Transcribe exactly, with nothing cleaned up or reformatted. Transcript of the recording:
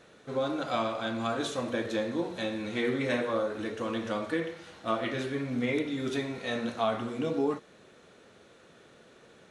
Everyone, uh, I'm Haris from Tech Django, and here we have our electronic drum kit. Uh, it has been made using an Arduino board.